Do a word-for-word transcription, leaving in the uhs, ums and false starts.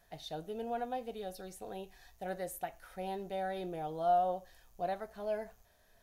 I showed them in one of my videos recently that are this like cranberry, merlot, whatever color.